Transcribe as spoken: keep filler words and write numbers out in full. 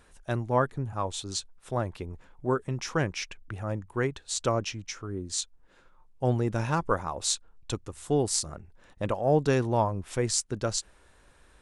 and Larkin houses flanking were entrenched behind great stodgy trees. Only the Happer house took the full sun, and all day long faced the dust.